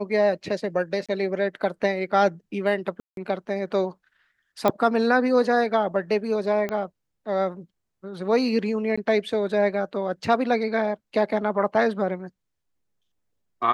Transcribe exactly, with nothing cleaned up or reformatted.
हो गया है, अच्छे से बर्थडे सेलिब्रेट करते हैं, एक आध इवेंट प्लान करते हैं, तो सबका मिलना भी हो जाएगा, बर्थडे भी हो जाएगा, अ, वही रियूनियन टाइप से हो जाएगा, तो अच्छा भी लगेगा यार। क्या कहना पड़ता है इस बारे में? हाँ